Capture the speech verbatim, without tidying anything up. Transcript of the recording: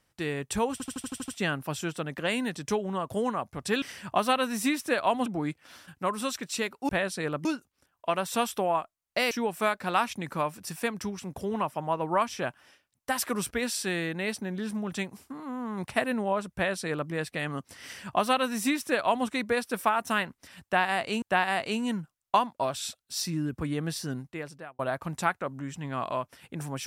øh, toastjern fra Søstrene Grene til to hundrede kroner på til. Og så er der det sidste områdsbui. Når du så skal tjekke ud, passe eller ud, og der så står A syvogfyrre Kalashnikov til fem tusind kroner fra Mother Russia, der skal du spidse øh, næsen en lille smule ting. Hmm, kan det nu også passe, eller bliver skammet? Og så er der det sidste, og måske bedste fartegn. Der er, ing- der er ingen om os side på hjemmesiden. Det er altså der, hvor der er kontaktoplysninger og information.